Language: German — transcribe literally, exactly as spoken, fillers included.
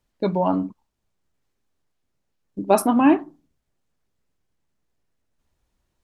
geboren. Was nochmal?